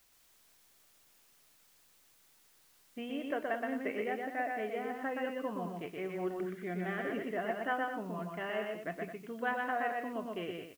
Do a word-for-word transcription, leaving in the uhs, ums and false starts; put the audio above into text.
Sí, totalmente. Ella, tra- ella ha sabido como que evolucionar y se ha adaptado como a cada época. Así que tú vas a ver como que